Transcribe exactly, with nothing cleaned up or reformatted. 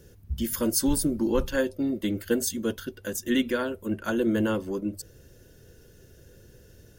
Die Franzosen beurteilten den Grenzübertritt als illegal und alle Männer wurden